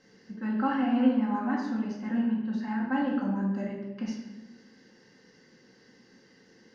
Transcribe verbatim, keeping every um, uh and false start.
veel kahe erineva mässuliste rühmituse välikomandörid, kes